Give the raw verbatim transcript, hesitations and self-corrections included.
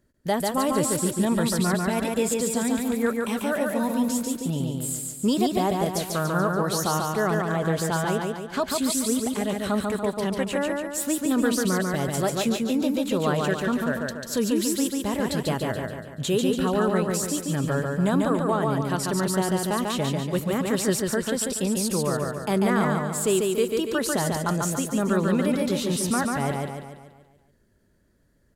That's, That's why, why the Sleep Number Smart Bed, Bed is designed for your ever-evolving sleep needs. Need a bed that's firmer or softer on either side? Helps you sleep at a comfortable temperature? Sleep Number Smart Beds let you individualize your comfort, so you sleep better together. J D Power ranks Sleep Number number one in customer satisfaction with mattresses purchased in-store. And now, save fifty percent on the Sleep Number Limited Edition Smart Bed